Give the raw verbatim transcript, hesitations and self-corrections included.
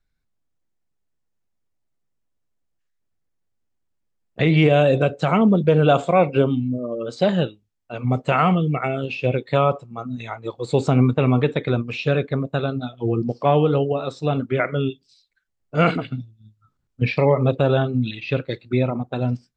هي إذا التعامل بين الأفراد م- سهل. أما التعامل مع الشركات من- يعني خصوصا مثل ما قلت لك، لما الشركة مثلا أو المقاول هو أصلا بيعمل مشروع مثلا لشركة كبيرة مثلا،